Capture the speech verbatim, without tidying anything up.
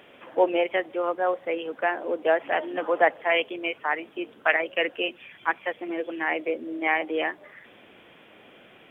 वो मेरे साथ जो होगा वो सही होगा। वो जज साहब ने बहुत अच्छा है कि मेरी सारी चीज़ पढ़ाई करके अच्छा से मेरे को न्याय दे न्याय दिया।